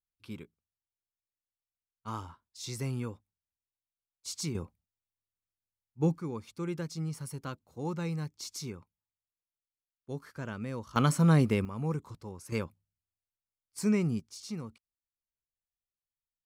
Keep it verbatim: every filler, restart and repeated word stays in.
きる。ああ、自然よ。父よ。僕を独り立ちにさせた広大な父よ。僕から目を離さないで守ることをせよ。常に父の